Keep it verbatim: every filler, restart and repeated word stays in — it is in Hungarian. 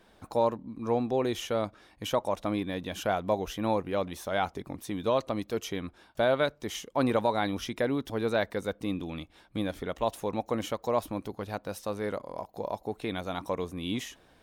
karomból, és, és akartam írni egy ilyen saját Bagosi Norbi Add vissza a játékom című dalt, amit öcsém felvett, és annyira vagányul sikerült, hogy az elkezdett indulni mindenféle platformokon, és akkor azt mondtuk, hogy hát ezt azért akkor, akkor kéne zenekarozni is.